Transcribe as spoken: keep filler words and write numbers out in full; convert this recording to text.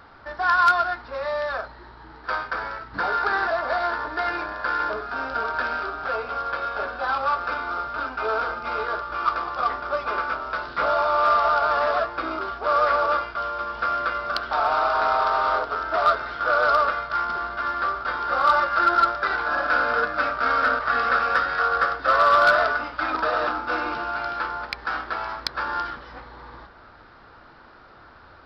Without a care, no winner has me, so you will be afraid. And now I'm being souvenir. I'm singing. What you were, all the structure. Joy to the people, joy to you and me.